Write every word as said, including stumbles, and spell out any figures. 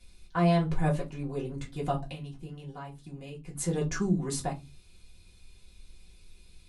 I am perfectly willing to give up anything in life you may consider too respect.